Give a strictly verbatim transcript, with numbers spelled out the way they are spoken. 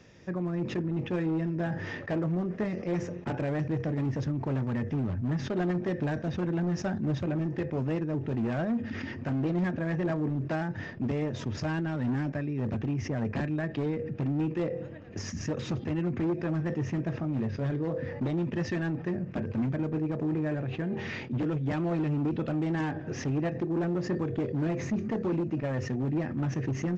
Como ha dicho el ministro de Vivienda, Carlos Montes, es a través de esta organización colaborativa. No es solamente plata sobre la mesa, no es solamente poder de autoridades, también es a través de la voluntad de Susana, de Natalie, de Patricia, de Carla, que permite sostener un proyecto de más de trescientas familias. Eso es algo bien impresionante, para, también para la política pública de la región. Yo los llamo y les invito también a seguir articulándose, porque no existe política de seguridad más eficiente